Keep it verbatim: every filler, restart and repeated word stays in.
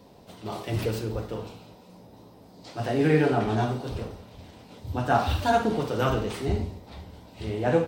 まあ、勉強すること、またいろいろな学ぶこと、また働くことなどですね、えー、やる